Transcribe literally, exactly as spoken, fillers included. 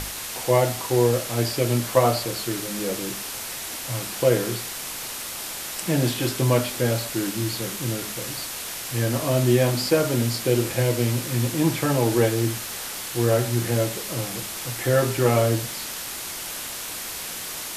quad-core i seven processor than the other uh, players, and it's just a much faster user interface. And on the M seven, instead of having an internal RAID where you have a, a pair of drives